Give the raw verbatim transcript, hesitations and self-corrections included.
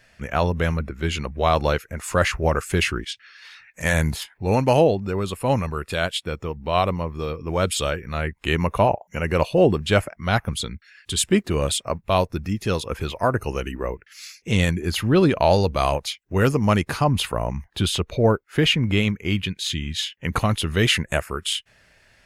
the Alabama Division of Wildlife and Freshwater Fisheries. And lo and behold, there was a phone number attached at the bottom of the, the website, and I gave him a call. And I got a hold of Jeff Mackinson to speak to us about the details of his article that he wrote. And it's really all about where the money comes from to support fish and game agencies and conservation efforts